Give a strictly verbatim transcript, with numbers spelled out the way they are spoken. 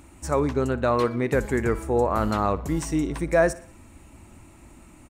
That's how we're gonna download MetaTrader four on our P C. If you guys